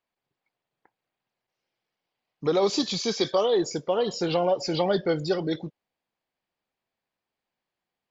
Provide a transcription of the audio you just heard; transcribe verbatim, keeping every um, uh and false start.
Mais là aussi, tu sais, c'est pareil, c'est pareil. Ces gens-là, ces gens-là, ils peuvent dire, bah, écoute,